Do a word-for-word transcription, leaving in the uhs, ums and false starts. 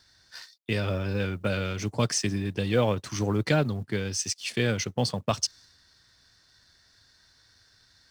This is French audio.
Et heu, bah, je crois que c'est d'ailleurs toujours le cas donc heu, c'est ce qui fait, je pense en partie